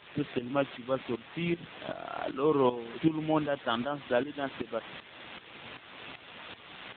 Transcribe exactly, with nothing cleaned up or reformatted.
tout le match qui va sortir. Alors tout le monde a tendance d'aller dans ces bâtiments.